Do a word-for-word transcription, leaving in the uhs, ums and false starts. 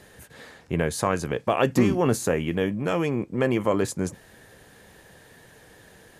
you know, size of it. But I do mm. want to say, you know, knowing many of our listeners